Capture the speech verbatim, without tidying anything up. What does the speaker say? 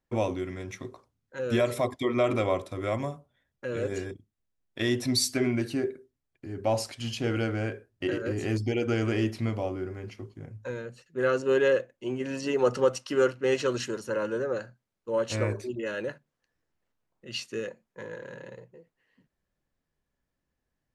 bağlıyorum en çok. Diğer Evet. faktörler de var tabii ama Evet. e, eğitim sistemindeki e, baskıcı çevre ve e- e- Evet. ezbere dayalı eğitime bağlıyorum en çok yani. Evet. Biraz böyle İngilizceyi matematik gibi öğretmeye çalışıyoruz herhalde, değil mi? Doğaçlama Evet. değil yani. İşte eee,